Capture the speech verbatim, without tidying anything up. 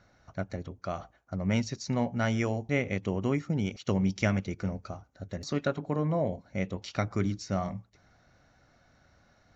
だったりとか、あの面接の内容で、えっと、どういうふうに人を見極めていくのかだったり、そういったところの、えっと、企画立案